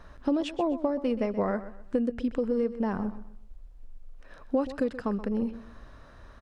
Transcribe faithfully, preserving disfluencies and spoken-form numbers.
how much more worthy they were than the people who live now. What good company!